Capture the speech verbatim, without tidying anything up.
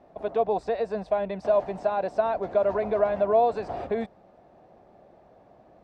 For double Citizens found himself inside a sight. We've got a ring around the roses. Who's